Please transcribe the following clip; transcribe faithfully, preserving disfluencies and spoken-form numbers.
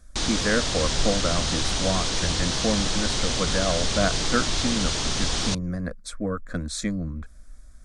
He therefore pulled out his watch and informed Mister Waddell that thirteen of the fifteen minutes were consumed.